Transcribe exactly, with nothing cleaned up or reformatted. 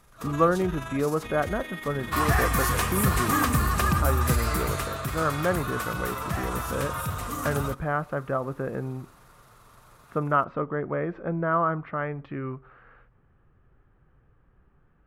learning to deal with that, not just learning to deal with it, but choosing how you're going to deal with it. Because there are many different ways to deal with it, and in the past I've dealt with it in some not so great ways, and now I'm trying to